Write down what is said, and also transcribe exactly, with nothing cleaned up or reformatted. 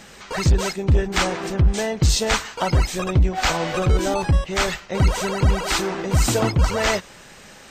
Cause you're looking good, not to mention I've been feeling you on the low here, and you're feeling me too, it's so clear.